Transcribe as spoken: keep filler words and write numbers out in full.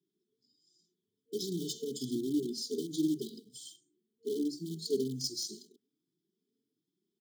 Os meus pontos de lua serão desligados, pois não serão necessários.